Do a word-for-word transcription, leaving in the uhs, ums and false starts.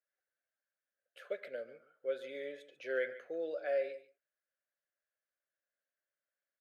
Twickenham was used during Pool A.